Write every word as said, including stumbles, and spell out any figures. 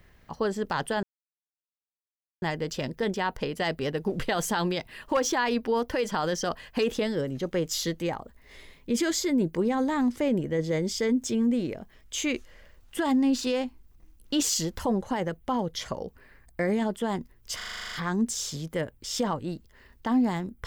或者是把赚来的钱更加赔在别的股票上面，或下一波退潮的时候，黑天鹅你就被吃掉了。也就是你不要浪费你的人生精力啊，去赚那些一时痛快的报酬，而要赚长期的效益。当然